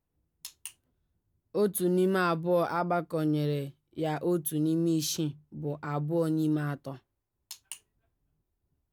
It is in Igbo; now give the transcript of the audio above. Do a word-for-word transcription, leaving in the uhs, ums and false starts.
otu n'ime abụọ agbakọnyere ya otu n'ime isii bụ abụọ n'ime atọ.